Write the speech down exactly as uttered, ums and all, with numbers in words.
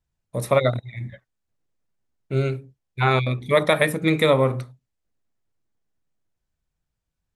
واتفرج على حاجة. امم انا اتفرجت على حته اتنين كده برضه.